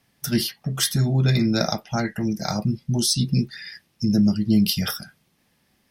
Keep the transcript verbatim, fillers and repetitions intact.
Friedrich Buxtehude in der Abhaltung der Abendmusiken in der Marienkirche.